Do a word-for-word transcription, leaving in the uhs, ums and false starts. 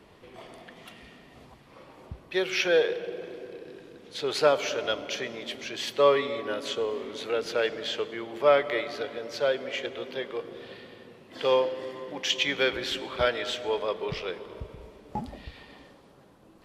Pierwsze, co zawsze nam czynić przystoi, na co zwracajmy sobie uwagę i zachęcajmy się do tego, to uczciwe wysłuchanie Słowa Bożego.